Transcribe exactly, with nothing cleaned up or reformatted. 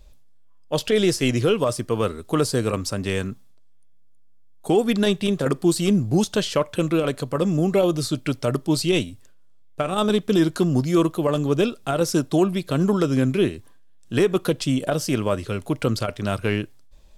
ஆஸ்திரேலிய செய்திகள் வாசிப்பவர் Kulasekaram Sanjayan. Covid nineteen தடுப்பூசியின் பூஸ்டர் ஷாட் என்று அழைக்கப்படும் மூன்றாவது சுற்று தடுப்பூசியை பராமரிப்பில் இருக்கும் முதியோருக்கு வழங்குவதில் அரசு தோல்வி கண்டுள்ளது என்று லேபர் கட்சி அரசியல்வாதிகள் குற்றம் சாட்டினார்கள்.